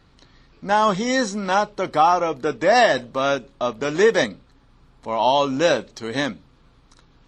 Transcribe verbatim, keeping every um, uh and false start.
Now he is not the God of the dead, but of the living, for all live to him.